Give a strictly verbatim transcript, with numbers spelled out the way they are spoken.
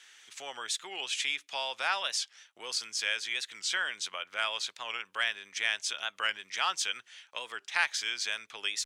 Former schools chief Paul Vallis. Wilson says he has concerns about Vallis opponent Brandon Jansen, uh, Brandon Johnson over taxes and police